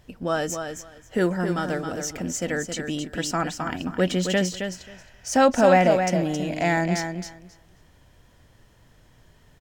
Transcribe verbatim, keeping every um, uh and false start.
was, was who her who mother, her mother was considered, considered to be personifying, personifying which is which just, is just so poetic, so poetic to me. To me and, and